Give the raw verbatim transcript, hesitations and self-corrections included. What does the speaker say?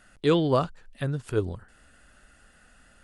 Ill Luck and the Fiddler.